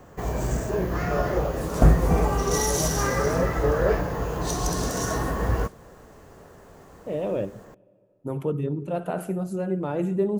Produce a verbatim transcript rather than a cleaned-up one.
É, ué. Não podemos tratar assim nossos animais e denunciar.